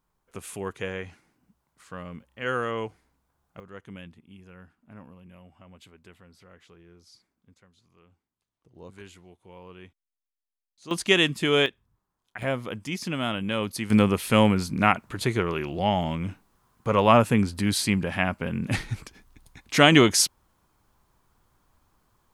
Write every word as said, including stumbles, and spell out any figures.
the four K from Aero. I would recommend either. I don't really know how much of a difference there actually is in terms of the, the look. Visual quality. So let's get into it. I have a decent amount of notes, even though the film is not particularly long, but a lot of things do seem to happen. Trying to explain